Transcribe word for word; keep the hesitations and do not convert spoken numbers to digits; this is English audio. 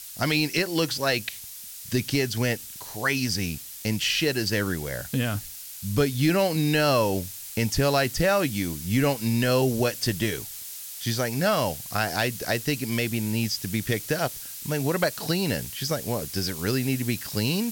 I mean, it looks like the kids went crazy and shit is everywhere. Yeah. But you don't know until I tell you, you don't know what to do. She's like, no, I, I, I think it maybe needs to be picked up. I'm like, what about cleaning? She's like, well, does it really need to be cleaned?